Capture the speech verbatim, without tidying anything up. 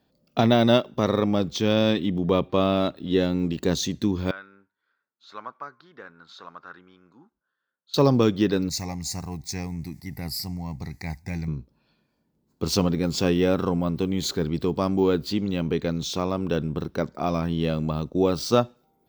Anak-anak, para remaja, ibu bapak yang dikasihi Tuhan, selamat pagi dan selamat hari Minggu. Salam bahagia dan salam saroja untuk kita semua berkah dalam. Bersama dengan saya, Romantonius Garbito Pambu Haji, menyampaikan salam dan berkat Allah yang Maha Kuasa